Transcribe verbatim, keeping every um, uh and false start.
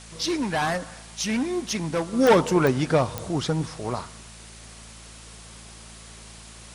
竟然紧紧地握住了一个护身符了。